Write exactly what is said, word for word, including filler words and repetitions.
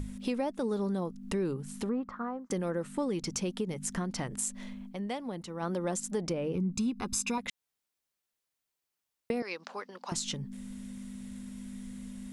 He read the little note through three times in order fully to take in its contents, and then went around the rest of the day in deep abstraction. Very important question.